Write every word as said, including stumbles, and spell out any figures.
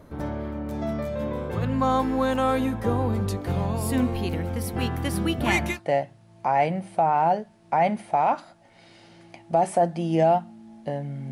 When, Mom, when are you going to call? Soon, Peter. This week, this weekend. Einfall, einfach, was er dir ähm,